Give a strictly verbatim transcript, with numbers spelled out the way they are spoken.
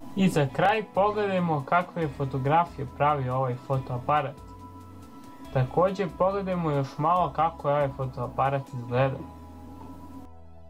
I za kraj pogledajmo kakve fotografije pravi ovaj fotoaparat. Također pogledajmo još malo kako ovaj fotoaparat izgleda.